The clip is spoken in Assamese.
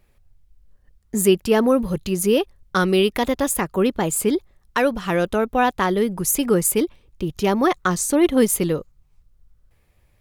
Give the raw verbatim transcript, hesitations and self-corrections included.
যেতিয়া মোৰ ভতিজীয়ে আমেৰিকাত এটা চাকৰি পাইছিল আৰু ভাৰতৰ পৰা তালৈ গুচি গৈছিল তেতিয়া মই আচৰিত হৈছিলোঁ।